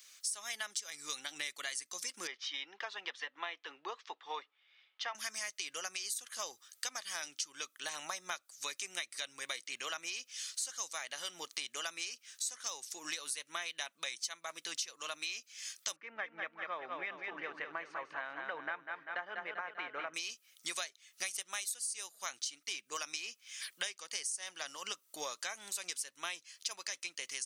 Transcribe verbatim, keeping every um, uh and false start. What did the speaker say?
Sau hai năm chịu ảnh hưởng nặng nề của đại dịch covid mười chín, các doanh nghiệp dệt may từng bước phục hồi. Trong hai mươi hai tỷ đô la Mỹ xuất khẩu, các mặt hàng chủ lực là hàng may mặc với kim ngạch gần mười bảy tỷ đô la Mỹ, xuất khẩu vải đạt hơn một tỷ đô la Mỹ, xuất khẩu phụ liệu dệt may đạt bảy trăm ba mươi tư triệu đô la Mỹ. Tổng kim ngạch nhập khẩu nguyên phụ liệu dệt may sáu tháng đầu năm đạt hơn mười ba tỷ đô la Mỹ. Như vậy, ngành dệt may xuất siêu khoảng chín tỷ đô la Mỹ. Đây có thể xem là nỗ lực của các doanh nghiệp dệt may trong bối cảnh kinh tế thế